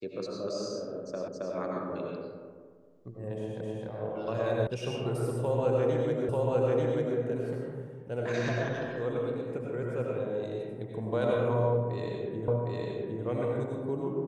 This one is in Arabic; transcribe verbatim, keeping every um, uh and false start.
سي بلس بلس سواء سواء معاكم كويس. ماشي والله، يعني تشوف استفاضة غريبة جدا، استفاضة غريبة جدا. أنا بالنسبة لي بقول لك الانتربريتر، يعني الكومبايلر اللي هو بي- بي- بي- بيرن الكود كله